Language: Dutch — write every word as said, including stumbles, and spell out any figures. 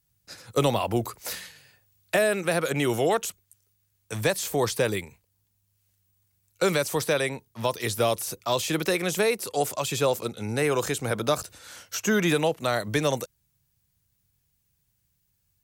Een normaal boek. En we hebben een nieuw woord. Wetsvoorstelling. Een wetsvoorstelling, wat is dat? Als je de betekenis weet of als je zelf een neologisme hebt bedacht, stuur die dan op naar binnenland